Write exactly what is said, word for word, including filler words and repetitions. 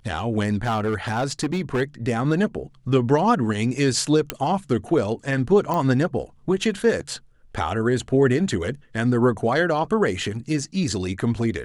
Now, when powder has to be pricked down the nipple, the broad ring is slipped off the quill and put on the nipple, which it fits. Powder is poured into it, and the required operation is easily completed.